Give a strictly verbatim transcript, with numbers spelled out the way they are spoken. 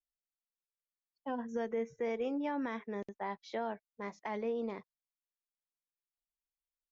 شاهزاده زرین یا مهناز افشار، مسئله این است.